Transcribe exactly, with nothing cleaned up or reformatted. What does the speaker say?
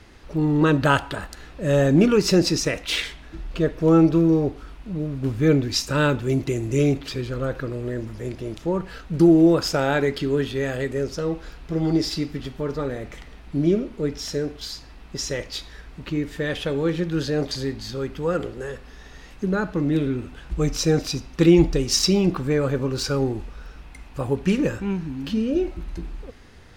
com uma data, é, mil oitocentos e sete, que é quando o governo do estado, o intendente, seja lá que eu não lembro bem quem for, doou essa área que hoje é a Redenção para o município de Porto Alegre. mil oitocentos e sete, o que fecha hoje duzentos e dezoito anos, né? E lá por mil oitocentos e trinta e cinco veio a Revolução Farroupilha, uhum. que